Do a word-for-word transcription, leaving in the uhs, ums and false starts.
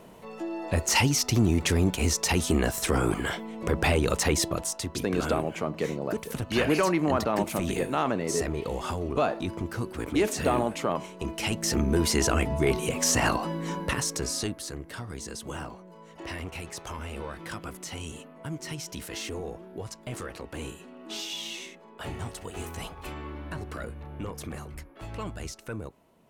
A tasty new drink is taking the throne. Prepare your taste buds to be blown. The thing is Donald Trump getting elected. Yeah. We don't even want Donald Trump to get nominated. Semi or whole, but you can cook with me if too. Donald Trump... In cakes and mousses, I really excel. Pastas, soups, and curries as well. Pancakes, pie, or a cup of tea. I'm tasty for sure, whatever it'll be. Shh, I'm not what you think. Alpro, not milk. Plant-based for milk.